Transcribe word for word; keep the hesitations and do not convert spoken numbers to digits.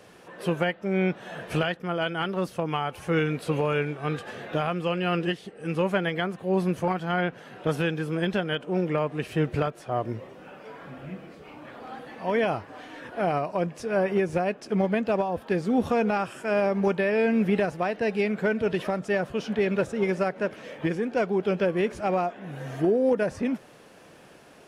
zu wecken, vielleicht mal ein anderes Format füllen zu wollen. Und da haben Sonja und ich insofern den ganz großen Vorteil, dass wir in diesem Internet unglaublich viel Platz haben. Oh ja. Ja, und äh, ihr seid im Moment aber auf der Suche nach äh, Modellen, wie das weitergehen könnte. Und ich fand es sehr erfrischend eben, dass ihr gesagt habt, wir sind da gut unterwegs, aber wo das hin